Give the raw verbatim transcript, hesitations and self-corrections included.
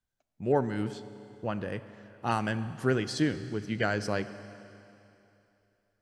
more moves one day, um, and really soon with you guys like